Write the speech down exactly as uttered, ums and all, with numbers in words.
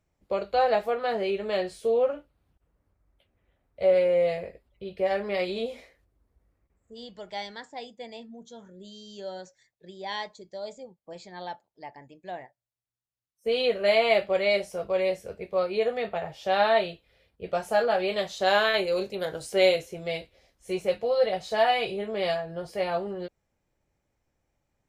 por todas las formas de irme al sur eh, y quedarme ahí. Sí, porque además ahí tenés muchos ríos, riacho y todo eso, y puedes llenar la, la cantimplora. Sí, re, por eso, por eso, tipo, irme para allá y, y pasarla bien allá y de última, no sé, si me, si se pudre allá, irme a, no sé, a un